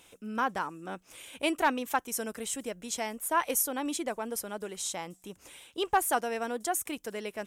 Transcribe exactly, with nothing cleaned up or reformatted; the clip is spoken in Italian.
Madame. Entrambi infatti sono cresciuti a Vicenza e sono amici da quando sono adolescenti. In passato avevano già scritto delle canzoni